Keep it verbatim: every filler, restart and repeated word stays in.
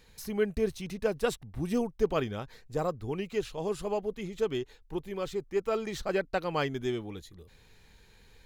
সিমেন্টের চিঠিটা জাস্ট বুঝে উঠতে পারি না যারা ধোনিকে সহ সভাপতি হিসেবে প্রতি মাসে তেতাল্লিশ হাজার টাকা মাইনে দেবে বলেছিল।